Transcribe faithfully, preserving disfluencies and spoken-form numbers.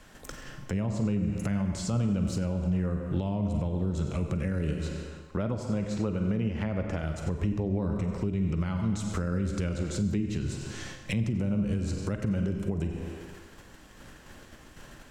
They also may be found sunning themselves near logs, boulders, and open areas. Rattlesnakes live in many habitats where people work, including the mountains, prairies, deserts, and beaches. Antivenom is recommended for the